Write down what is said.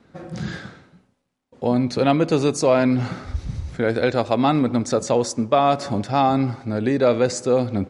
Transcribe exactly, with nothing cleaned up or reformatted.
Und in der Mitte sitzt so ein vielleicht älterer Mann mit einem zerzausten Bart und Haaren, eine Lederweste, einem